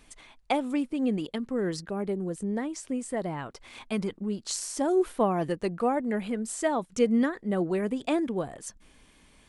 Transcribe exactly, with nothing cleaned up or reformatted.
Everything in the emperor's garden was nicely set out, and it reached so far that the gardener himself did not know where the end was.